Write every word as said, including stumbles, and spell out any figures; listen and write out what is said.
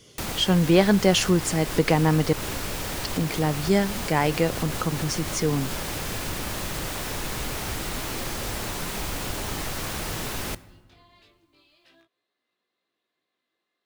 Schon während der Schulzeit begann er mit dem in Klavier, Geige und Komposition.